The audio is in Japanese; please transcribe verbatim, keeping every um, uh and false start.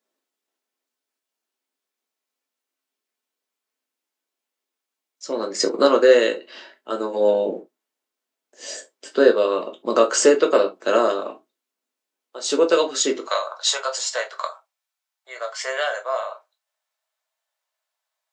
そうなんですよ。なので、あの、例えば、ま、学生とかだったら、ま、仕事が欲しいとか、就活したいとかいう学生であれば